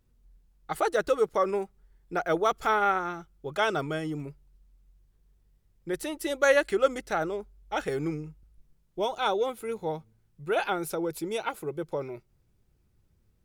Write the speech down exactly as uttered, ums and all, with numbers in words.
Afagyato bepɔ no na ɛwa paa wɔ Ghana man yi mu. Ne tenten bɛyɛ kilomita no ahanum. Wɔn a wɔmfiri hɔ brɛ ansa wɔatumi aforo bepɔ no.